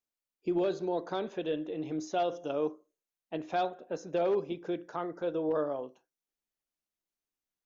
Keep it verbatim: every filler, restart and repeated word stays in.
He was more confident in himself, though, and felt as though he could conquer the world.